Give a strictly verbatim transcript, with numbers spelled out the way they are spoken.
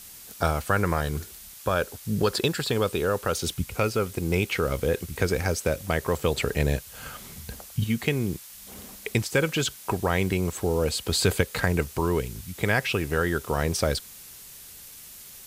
uh, friend of mine. But what's interesting about the AeroPress is because of the nature of it, because it has that microfilter in it, you can, instead of just grinding for a specific kind of brewing, you can actually vary your grind size